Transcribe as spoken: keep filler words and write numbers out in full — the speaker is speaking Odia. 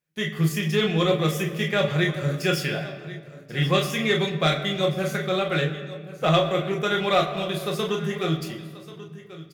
ଅତି ଖୁସି ଯେ ମୋର ପ୍ରଶିକ୍ଷିକା ଭାରି ଧୈର୍ଯ୍ୟଶୀଳା। ରିଭର୍ସିଂ ଏବଂ ପାର୍କିଂ ଅଭ୍ୟାସ କଲାବେଳେ ତାହା ପ୍ରକୃତରେ ମୋର ଆତ୍ମବିଶ୍ୱାସ ବୃଦ୍ଧି କରୁଛି।